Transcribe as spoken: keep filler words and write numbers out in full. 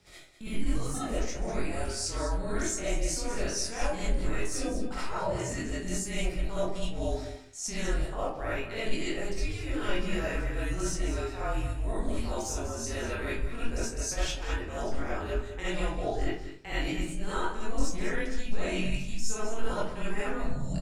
It wasn't destroying us or worse, and sort of strapped into it. So how is it that this thing can help people stand upright? And it, to give you an idea, everybody listening, of how you normally help someone stand upright, you put a, a special kind of belt around them, and you hold it, and it's not the most guaranteed way to keep someone up, no matter who